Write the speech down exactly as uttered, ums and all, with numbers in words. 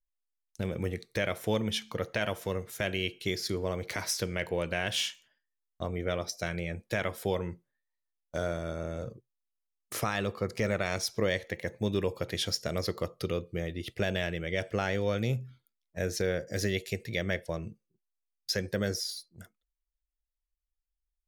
nem, mondjuk Terraform, és akkor a Terraform felé készül valami custom megoldás, amivel aztán ilyen Terraform uh, fájlokat generálsz, projekteket, modulokat, és aztán azokat tudod majd így planelni, meg apply-olni. Ez, ez egyébként igen megvan. Szerintem ez